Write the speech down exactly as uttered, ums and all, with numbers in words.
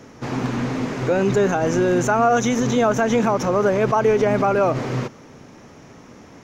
跟这台是三二二七自经由三星号操作等约八六加一八六。